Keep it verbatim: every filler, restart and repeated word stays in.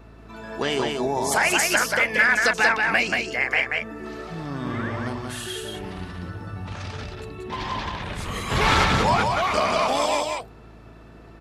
Well, say, say something, something nice about, about me, me, damn it. What the?